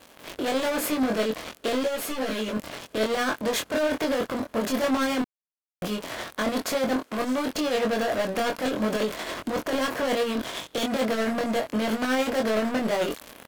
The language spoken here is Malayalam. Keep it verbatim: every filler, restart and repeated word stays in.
എൽ ഒ സി മുതൽ എൽ എ സി വരെയും എല്ലാ ദുഷ്പ്രവൃത്തികൾക്കും ഉചിതമായ അനുച്ഛേദം മുന്നൂറ്റി എഴുപത് റദ്ദാക്കൽ മുതൽ മുത്തലാഖ് വരെയും എന്റെ ഗവൺമെന്റ് നിർണായക ഗവൺമെന്റായി.